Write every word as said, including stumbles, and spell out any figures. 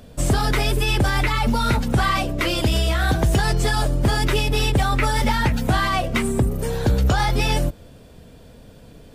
So tasty, but I won't fight. Really, I'm such a good kitty, don't put up fights. But if